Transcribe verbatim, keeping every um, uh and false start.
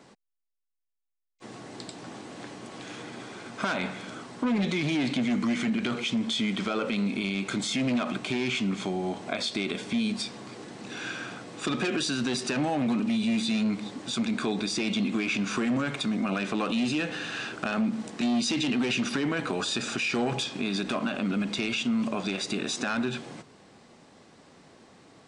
Hi, what I'm going to do here is give you a brief introduction to developing a consuming application for S data feeds. For the purposes of this demo, I'm going to be using something called the Sage Integration Framework to make my life a lot easier. Um, the Sage Integration Framework, or S I F for short, is a dot net implementation of the S data standard.